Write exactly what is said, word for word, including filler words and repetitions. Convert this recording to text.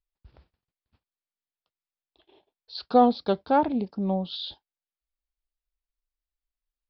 Сказка «Карлик нос».